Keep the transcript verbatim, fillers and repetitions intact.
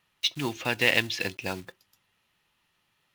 Ufer der Ems entlang.